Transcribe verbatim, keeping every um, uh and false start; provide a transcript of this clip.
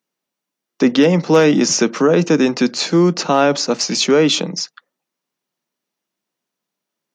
The gameplay is separated into two types of situations.